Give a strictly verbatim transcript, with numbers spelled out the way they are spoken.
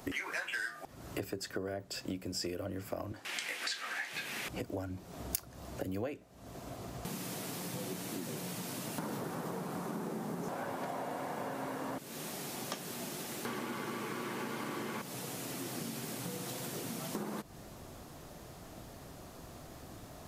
You entered. If it's correct, you can see it on your phone. It was correct. Hit one. Then you wait.